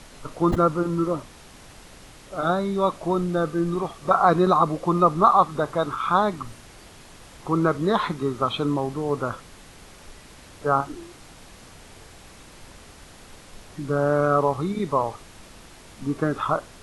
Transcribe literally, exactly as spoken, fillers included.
كنا بنروح ايوه كنا بنروح بقى نلعب وكنا بنقف، ده كان حجز، كنا بنحجز عشان الموضوع ده يعني. ده رهيبة، دي كانت حق